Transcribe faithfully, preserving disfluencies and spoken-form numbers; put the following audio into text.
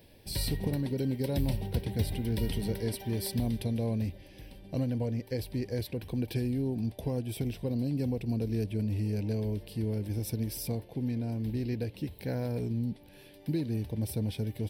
Sukuna migode migerano katika studio zetu za S B S na mtandaoni anwani ambao ni s b s dot com dot a u mkwaju swali. Tukuna mengi ambayo tumeandalia jioni hii ya leo, ikiwa hivi sasa ni saa kumi na mbili dakika mbili kwa masaa mashariki